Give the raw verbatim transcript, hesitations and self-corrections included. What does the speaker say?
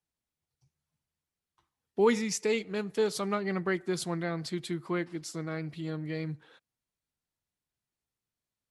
Boise State, Memphis. I'm not going to break this one down too, too quick. It's the nine p.m. game.